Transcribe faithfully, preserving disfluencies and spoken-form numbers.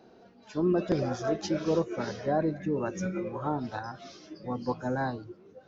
cyumba cyo hejuru cy'igorofa ryari ryubatse ku muhanda wa bogalay